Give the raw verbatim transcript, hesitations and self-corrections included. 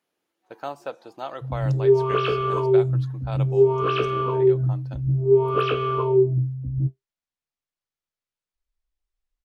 The concept does not require light scripts and is backwards compatible with existing video content.